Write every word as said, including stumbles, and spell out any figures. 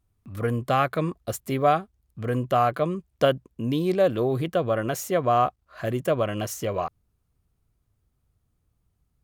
वृन्ताकम् अस्ति वा वृन्ताकं तद् नीललोहितवर्णस्य वा हरितवर्णस्य वा